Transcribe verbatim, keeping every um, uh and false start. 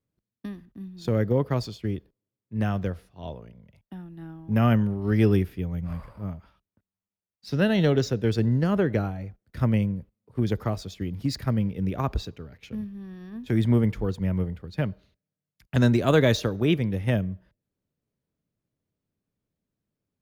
Mm, mhm. So I go across the street. Now they're following me. Oh, no. Now I'm really feeling like, ugh. So then I notice that there's another guy coming who's across the street, and he's coming in the opposite direction. Mhm. So he's moving towards me. I'm moving towards him. And then the other guys start waving to him.